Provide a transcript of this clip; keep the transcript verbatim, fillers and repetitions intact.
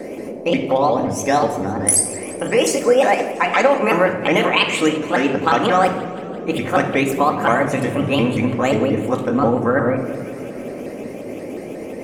big ball and a skeleton on it. But basically, I, I, I don't remember, I never actually played the Pog. You know, like, if you collect baseball cards or different games you can play where you flip them over.